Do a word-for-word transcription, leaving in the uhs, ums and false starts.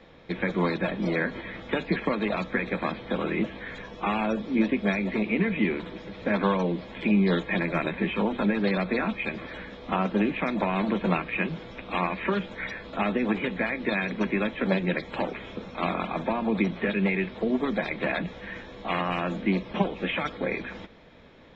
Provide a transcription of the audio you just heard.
February that year, just before the outbreak of hostilities, uh, Newsweek magazine interviewed several senior Pentagon officials, and they laid out the option. Uh, the neutron bomb was an option. Uh, first, uh, they would hit Baghdad with the electromagnetic pulse. Uh, a bomb would be detonated over Baghdad. Uh, the pulse, the shock wave,